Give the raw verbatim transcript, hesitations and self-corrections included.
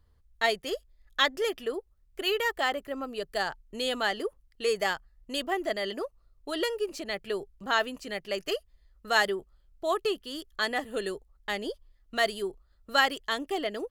అయితే, అథ్లెట్లు క్రీడా కార్యక్రమం యొక్క నియమాలు లేదా నిబంధనలను ఉల్లంఘించినట్లు భావించినట్లయితే, వారు పోటీకి అనర్హులు అని మరియు వారి అంకెలను